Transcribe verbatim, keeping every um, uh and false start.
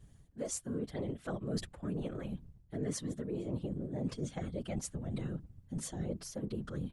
This the lieutenant felt most poignantly, and this was the reason he leant his head against the window and sighed so deeply.